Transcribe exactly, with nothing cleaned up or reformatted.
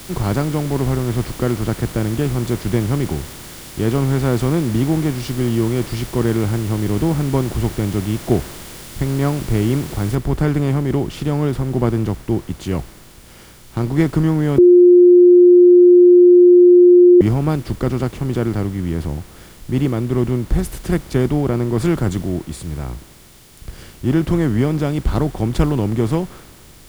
과장 정보를 활용해서 주가를 조작했다는 게 현재 주된 혐의고, 예전 회사에서는 미공개 주식을 이용해 주식 거래를 한 혐의로도 한 번 구속된 적이 있고, 횡령, 배임, 관세 포탈 등의 혐의로 실형을 선고받은 적도 있지요. 한국의 금융위원 위험한 주가 조작 혐의자를 다루기 위해서 미리 만들어둔 패스트트랙 제도라는 것을 가지고 있습니다. 이를 통해 위원장이 바로 검찰로 넘겨서